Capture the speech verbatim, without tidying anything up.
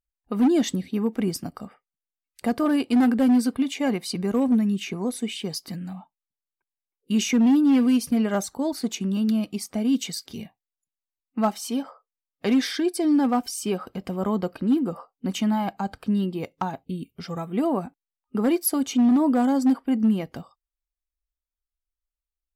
внешних его признаков, которые иногда не заключали в себе ровно ничего существенного. Еще менее выяснили раскол сочинения исторические. Во всех, решительно во всех этого рода книгах, начиная от книги А И Журавлева, говорится очень много о разных предметах,